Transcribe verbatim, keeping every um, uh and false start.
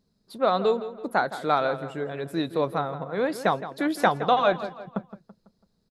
基本上都不咋吃辣的，就是感觉自己做饭的话，因为想就是想不到